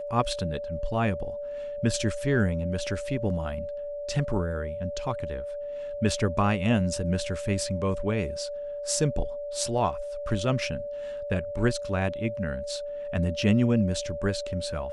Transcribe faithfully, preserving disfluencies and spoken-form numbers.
obstinate and pliable, Mister Fearing and Mister Feeblemind, temporary and talkative, Mister By-Ends and Mister Facing Both Ways, simple, sloth, presumption, that brisk lad Ignorance, and the genuine Mister Brisk himself.